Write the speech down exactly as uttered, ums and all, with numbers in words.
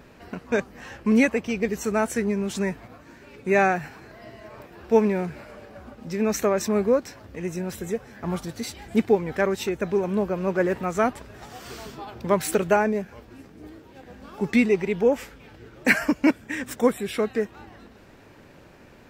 Мне такие галлюцинации не нужны. Я помню девяносто восьмой год или девяносто девятый, а может две тысячи, не помню. Короче, это было много-много лет назад в Амстердаме. Купили грибов в кофешопе.